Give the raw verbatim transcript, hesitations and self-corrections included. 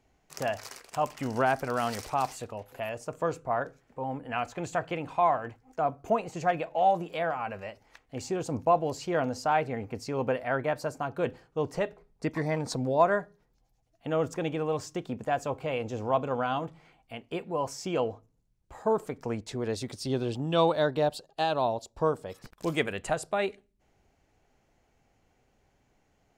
to help you wrap it around your popsicle. Okay, that's the first part. Boom, and now it's gonna start getting hard. The point is to try to get all the air out of it. And you see there's some bubbles here on the side here. You can see a little bit of air gaps. That's not good. Little tip, dip your hand in some water. I know it's gonna get a little sticky, but that's okay. And just rub it around and it will seal perfectly to it. As you can see here, there's no air gaps at all. It's perfect. We'll give it a test bite.